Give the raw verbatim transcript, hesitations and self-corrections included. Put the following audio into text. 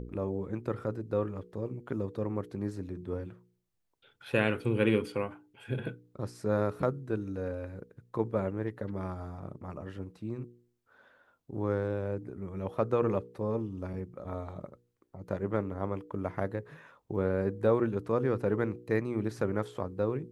لو انتر خدت دوري الابطال ممكن لو تارو مارتينيز اللي يدوها له. مش عارف، كانت غريبة بصراحة. بس خد ال- الكوبا امريكا مع مع الارجنتين، ولو خد دوري الابطال هيبقى تقريبا عمل كل حاجه. والدوري الايطالي هو تقريبا التاني ولسه بينافسوا على الدوري.